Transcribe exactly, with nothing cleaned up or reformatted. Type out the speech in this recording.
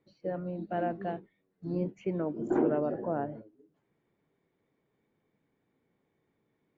gushyiramo imbaraga nyinshi ni ugusura abarwayi